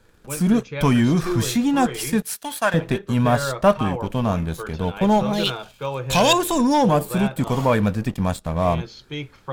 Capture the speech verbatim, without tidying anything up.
するという不思議な季節とされていましたということなんですけど、このカワウソウオを祭るっていう言葉が今出てきましたが、